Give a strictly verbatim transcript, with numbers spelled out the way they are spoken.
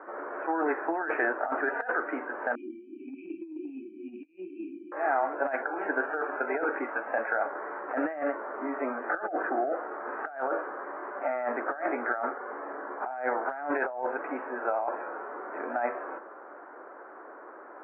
slowly flourishes onto a separate piece of centrum. Down, then I go to the surface of the other piece of centrum, and then using the Dremel tool, the stylus, and the grinding drum, I rounded all of the pieces off to a nice